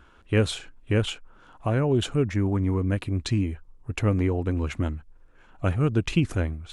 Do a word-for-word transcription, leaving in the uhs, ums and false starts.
"Yes, yes, I always heard you when you were making tea," returned the old Englishman. "I heard the tea things.